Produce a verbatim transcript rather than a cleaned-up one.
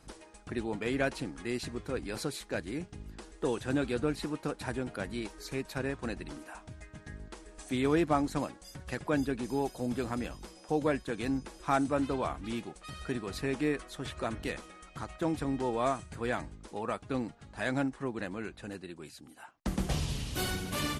그리고 매일 아침 네 시부터 여섯 시까지 또 저녁 여덟 시부터 자정까지 세 차례 보내드립니다. 브이오에이 방송은 객관적이고 공정하며 포괄적인 한반도와 미국 그리고 세계 소식과 함께 각종 정보와 교양, 오락 등 다양한 프로그램을 전해드리고 있습니다.